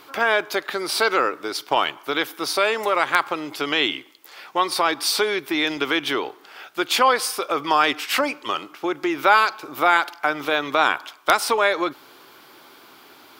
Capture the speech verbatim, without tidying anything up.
prepared to consider at this point that if the same were to happen to me, once I'd sued the individual, the choice of my treatment would be that, that, and then that. That's the way it would